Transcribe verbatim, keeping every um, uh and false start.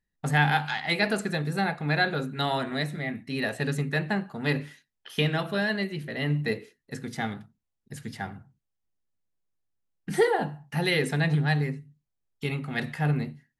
O sea, a- hay gatos que se empiezan a comer a los... No, no es mentira, se los intentan comer. Que no puedan es diferente. Escúchame, escúchame. Dale, son animales. Quieren comer carne.